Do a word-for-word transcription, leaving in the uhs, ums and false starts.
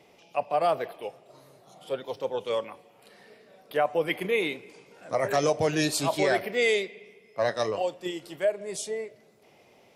απαράδεκτο στον εικοστό πρώτο αιώνα. Και αποδεικνύει, Παρακαλώ πολύ, ησυχία. αποδεικνύει Παρακαλώ. ότι η κυβέρνηση